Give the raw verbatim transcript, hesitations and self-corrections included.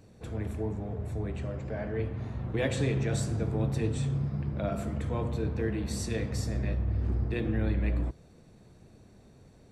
twenty-four volt fully charged battery. We actually adjusted the voltage uh, from twelve to thirty-six, and it didn't really make a